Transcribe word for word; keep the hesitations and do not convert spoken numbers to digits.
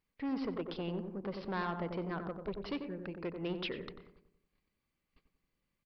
"True," said the king, with a smile that did not look particularly good-natured.